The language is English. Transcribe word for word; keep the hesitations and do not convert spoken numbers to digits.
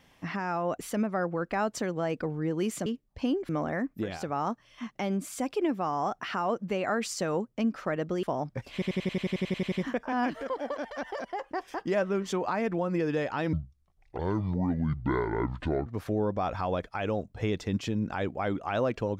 how some of our workouts are like really painful, first yeah. of all. And second of all, how they are so incredibly full. uh, yeah, so I had one the other day. I'm I'm really bad. I've talked before about how like I don't pay attention. I I, I like total